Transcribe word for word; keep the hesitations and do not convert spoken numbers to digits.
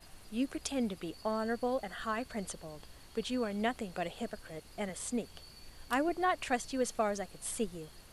You pretend to be honorable and high-principled, but you are nothing but a hypocrite and a sneak. I would not trust you as far as I could see you.